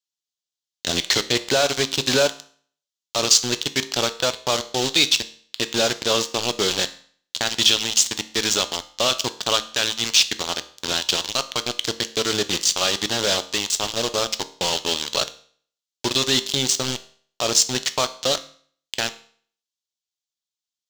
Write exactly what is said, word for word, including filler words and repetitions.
Yani köpekler ve kediler arasındaki bir karakter farkı olduğu için kediler biraz daha böyle kendi canı istedikleri zaman daha çok karakterliymiş gibi hareket eden canlılar. Fakat köpekler öyle değil. Sahibine veyahut da insanlara daha çok bağlı oluyorlar. Burada da iki insanın arasındaki fark da